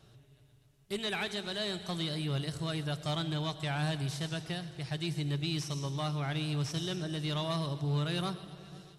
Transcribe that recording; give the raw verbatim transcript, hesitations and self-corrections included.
إن العجب لا ينقضي أيها الإخوة إذا قارنا واقع هذه الشبكة بحديث النبي صلى الله عليه وسلم الذي رواه أبو هريرة